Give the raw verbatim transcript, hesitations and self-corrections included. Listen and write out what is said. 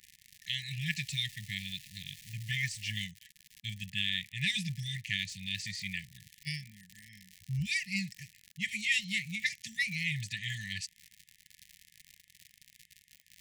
I'd like to talk about uh, the biggest joke of the day, and that was the broadcast on the S E C Network. Oh my god! What in you? You you, you got three games to air.